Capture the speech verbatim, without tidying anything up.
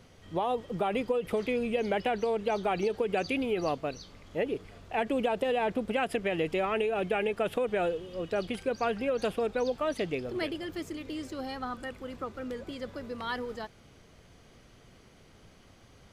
वहाँ गाड़ी कोई छोटी ये मेटाडोर या गाड़ियाँ कोई जाती नहीं है वहाँ पर, है जी। ऑटो जाते हैं, ऑटो पचास रुपया लेते हैं, आने जाने का सौ रुपया होता है, किसके पास नहीं होता सौ रुपया, वो कहाँ से देगा। तो मेडिकल फैसिलिटीज़ जो है वहाँ पर पूरी प्रॉपर मिलती है जब कोई बीमार हो जाए।